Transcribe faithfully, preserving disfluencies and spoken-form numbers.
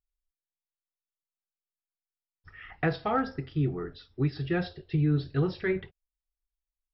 As far as the keywords, we suggest to use Illustrate